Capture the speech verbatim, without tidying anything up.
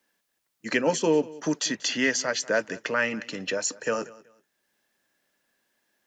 You can also put it here such that the client can just pair